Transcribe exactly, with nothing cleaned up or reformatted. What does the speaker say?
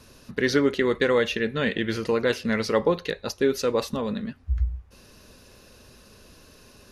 Призывы к его первоочередной и безотлагательной разработке остаются обоснованными.